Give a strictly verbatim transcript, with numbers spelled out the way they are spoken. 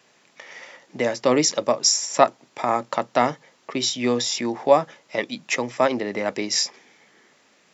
There are stories about Sat Pal Khattar Chris Yeo Siew Hua and Yip Cheong Fun in the database